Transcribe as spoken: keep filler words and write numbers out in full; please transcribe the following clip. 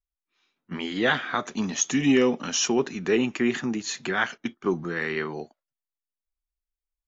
Mia hat yn 'e studio in soad ideeën krige dy't se graach útprobearje wol.